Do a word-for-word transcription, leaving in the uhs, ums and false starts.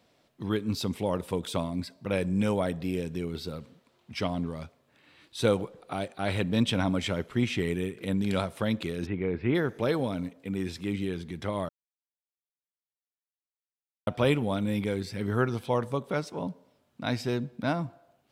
written some Florida folk songs, but I had no idea there was a genre. So I, I had mentioned how much I appreciate it, and you know how Frank is. He goes, "Here, play one," and he just gives you his guitar. I played one, and he goes, "Have you heard of the Florida Folk Festival?" And I said, "No."